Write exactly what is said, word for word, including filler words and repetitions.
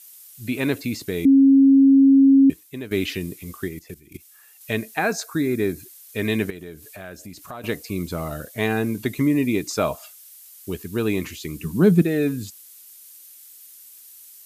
the N F T space with innovation and creativity. And as creative and innovative as these project teams are, and the community itself with really interesting derivatives,